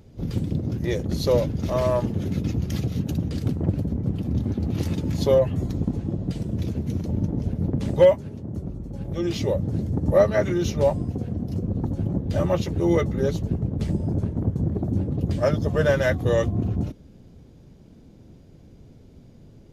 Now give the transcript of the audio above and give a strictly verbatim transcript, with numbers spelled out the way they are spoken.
Yeah, so um so go do the show. Why am I do the show? I mash up the whole place. I look up in that crowd.